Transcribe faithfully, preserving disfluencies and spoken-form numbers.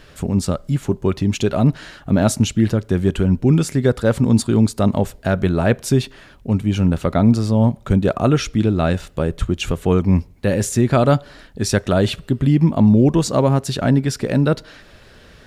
Für unser eFootball-Team steht an. Am ersten Spieltag der virtuellen Bundesliga treffen unsere Jungs dann auf R B Leipzig. Und wie schon in der vergangenen Saison könnt ihr alle Spiele live bei Twitch verfolgen. Der S C-Kader ist ja gleich geblieben, am Modus aber hat sich einiges geändert.